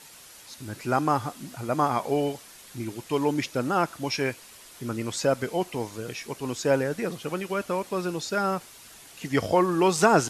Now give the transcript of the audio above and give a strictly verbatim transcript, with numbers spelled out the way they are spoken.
זאת אומרת, למה, למה האור מהירותו לא משתנה, כמו שאם אני נוסע באוטו ויש אוטו נוסע לידי, אז עכשיו אני רואה את האוטו הזה נוסע כביכול לא זז